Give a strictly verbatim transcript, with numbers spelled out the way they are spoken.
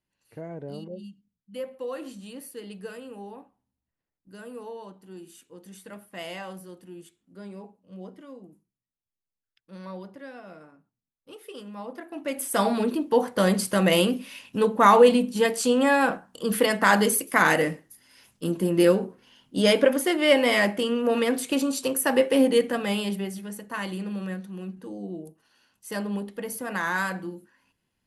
Caramba. E depois disso, ele ganhou, ganhou outros, outros troféus, outros, ganhou um outro, uma outra, enfim, uma outra competição muito importante também, no qual ele já tinha enfrentado esse cara, entendeu? E aí, pra você ver, né, tem momentos que a gente tem que saber perder também. Às vezes você tá ali num momento muito, sendo muito pressionado.